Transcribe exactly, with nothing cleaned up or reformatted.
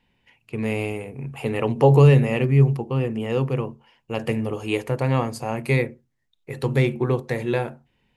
que me genera un poco de nervio, un poco de miedo, pero la tecnología está tan avanzada que estos vehículos Tesla